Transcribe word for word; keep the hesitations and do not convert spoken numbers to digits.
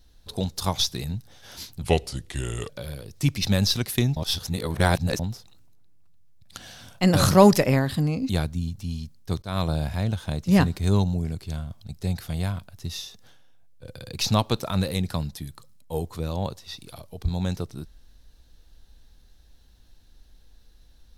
contrast in. Wat ik uh, uh, typisch menselijk vind. Als ik Nederland. En een uh, grote ergernis. Ja, die, die totale heiligheid, die ja. vind ik heel moeilijk. Ja. Ik denk van ja, het is. Uh, ik snap het aan de ene kant natuurlijk ook wel. Het is ja, op het moment dat het